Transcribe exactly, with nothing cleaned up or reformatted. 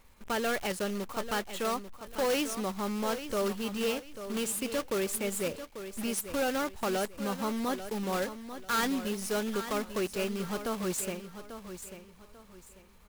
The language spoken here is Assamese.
নেপালৰ এজন মুখপাত্ৰ ফৈজ মহম্মদ তৌহিদীয়ে নিশ্চিত কৰিছে যে বিস্ফোৰণৰ ফলত মহম্মদ উমৰ আন বিশজন লোকৰ সৈতে নিহত হৈছে।